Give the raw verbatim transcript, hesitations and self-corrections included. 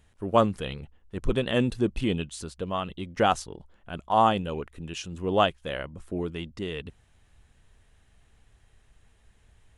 For one thing, they put an end to the peonage system on Yggdrasil, and I know what conditions were like there before they did.